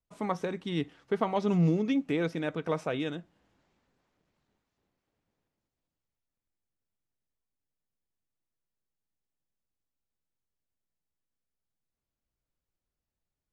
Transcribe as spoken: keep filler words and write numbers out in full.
foi uma série que foi famosa no mundo inteiro, assim, na época que ela saía, né?